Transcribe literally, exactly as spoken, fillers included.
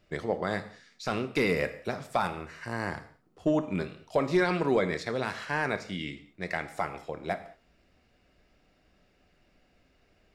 เนี่ยเขาบอกว่าสังเกตและฟังห้าพูดหนึ่งคนที่ร่ำรวยเนี่ยใช้เวลาห้านาทีในการฟังคนและ